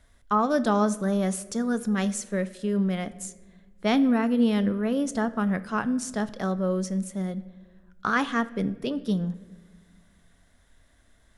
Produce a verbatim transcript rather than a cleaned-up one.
All the dolls lay as still as mice for a few minutes. Then Raggedy Ann raised up on her cotton-stuffed elbows and said, "I have been thinking."